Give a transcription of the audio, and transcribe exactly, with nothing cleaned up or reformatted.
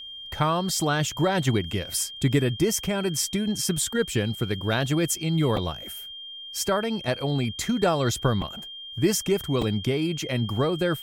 com slash graduate gifts to get a discounted student subscription for the graduates in your life. Starting at only two dollars per month, this gift will engage and grow their